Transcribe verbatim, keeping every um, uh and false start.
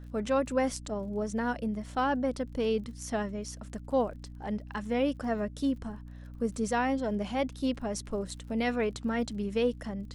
for George Westall was now in the far better paid service of the court, and a very clever keeper, with designs on the head keeper's post whenever it might be vacant.